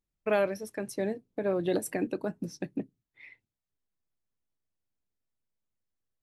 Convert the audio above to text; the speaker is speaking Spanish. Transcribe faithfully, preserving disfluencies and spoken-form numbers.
Raras esas canciones, pero yo las canto cuando suenan.